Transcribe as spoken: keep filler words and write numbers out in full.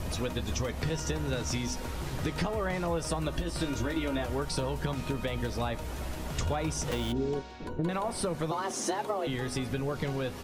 It's with the Detroit Pistons, as he's the color analyst on the Pistons radio network, so he'll come through Bankers Life twice a year. And then also for the last several years, he's been working with